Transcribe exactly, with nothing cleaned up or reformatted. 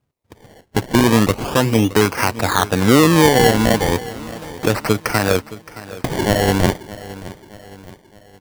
the feeling that something big had to happen one way or another, just to kind of um,